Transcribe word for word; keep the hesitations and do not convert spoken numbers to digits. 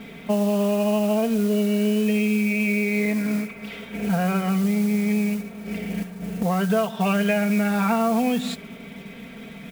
الضالين آمين. ودخل معه